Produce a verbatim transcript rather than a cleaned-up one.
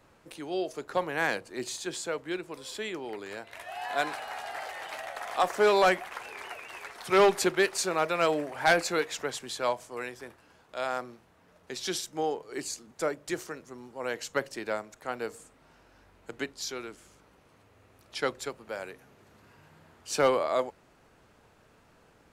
Thank you all for coming out. It's just so beautiful to see you all here. And I feel like thrilled to bits, and I don't know how to express myself or anything. Um, it's just more, it's like different from what I expected. I'm kind of a bit sort of choked up about it. So I